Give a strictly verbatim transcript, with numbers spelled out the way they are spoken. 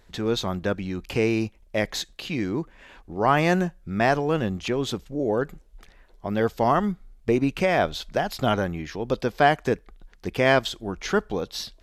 to us on W K X Q. Ryan, Madeline, and Joseph Ward on their farm, baby calves. That's not unusual, but the fact that the calves were triplets